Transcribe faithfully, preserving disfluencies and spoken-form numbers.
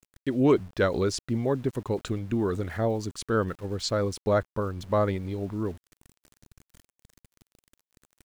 It would, doubtless, be more difficult to endure than Howell's experiment over Silas Blackburn's body in the old room.